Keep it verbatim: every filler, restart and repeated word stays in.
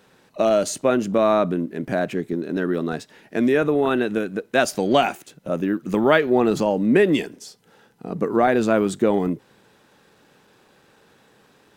Uh, SpongeBob and, and Patrick, and, and they're real nice. And the other one, the, the, that's the left. Uh, the the right one is all Minions. Uh, but right as I was going